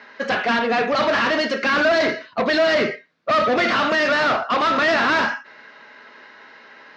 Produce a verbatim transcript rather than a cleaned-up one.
จะจัดการยังไงคุณเอาปัญหาได้ไปจัดการเลยเอาไปเลยเออผมไม่ทำแม่งแล้วเอามั่งไหมอะฮะ